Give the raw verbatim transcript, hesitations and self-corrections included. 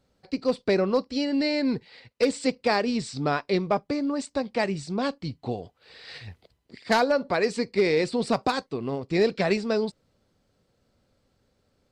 pero no tienen ese carisma. Mbappé no es tan carismático. Haaland parece que es un zapato, ¿no? Tiene el carisma de un